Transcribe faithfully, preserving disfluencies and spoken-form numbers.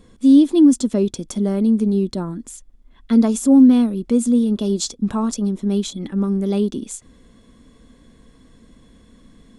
The evening was devoted to learning the new dance, and I saw Mary busily engaged imparting information among the ladies.